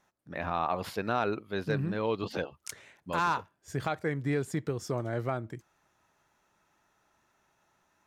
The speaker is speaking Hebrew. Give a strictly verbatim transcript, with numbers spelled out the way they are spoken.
מהארסנל, וזה מאוד עוזר. אה, שיחקת עם די אל סי פרסונה, הבנתי.